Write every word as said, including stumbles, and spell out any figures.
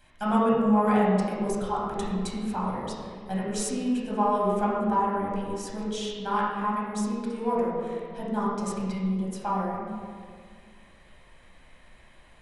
A moment more, and it was caught between two fires, and it received the volley from the battery piece, which, not having received the order, had not discontinued its firing.